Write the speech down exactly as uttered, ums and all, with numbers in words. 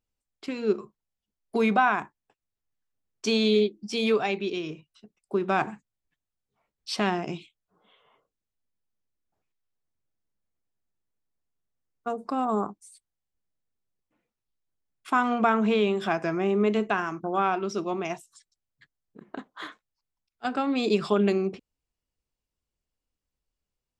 ชื่อกุยบ้า G G U I B A กุยบ้าใช่แล้วก็ฟังบางเพลงค่ะ แต่ไม่ไม่ได้ตาม เพราะว่ารู้สึกว่าแมส แล้วก็มีอีกคนหนึ่ง